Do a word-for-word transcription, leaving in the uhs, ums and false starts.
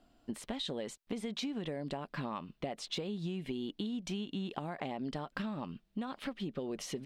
Specialist, visit Juvederm dot com. That's J U V E D E R M dot com. Not for people with severe